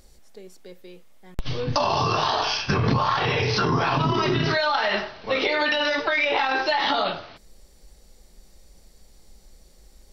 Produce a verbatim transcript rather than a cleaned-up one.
Stay spiffy. And oh, the body surround. Oh, I just realized what? The camera doesn't freaking have sound.